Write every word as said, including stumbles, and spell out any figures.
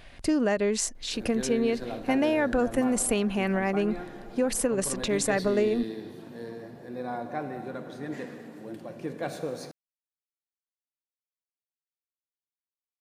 Two letters, she continued, and they are both in the same handwriting. Your solicitors, I believe.